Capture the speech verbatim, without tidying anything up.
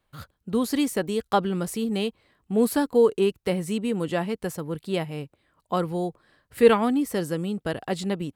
دوسری صدی قبل مسیح نے موسیٰ کو ایک تہذیبی مجاہد تصور کیا ہے اور وہ فرعونی سرزمین پر اجنبی